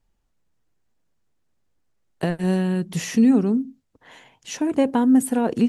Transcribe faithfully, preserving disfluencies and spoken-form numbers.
Ee, düşünüyorum. Şöyle ben mesela ilk